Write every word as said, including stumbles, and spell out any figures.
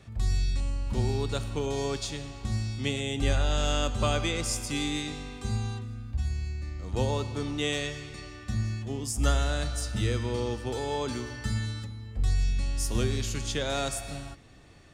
Куда хочет меня повести, вот бы мне узнать его волю. Слышу часто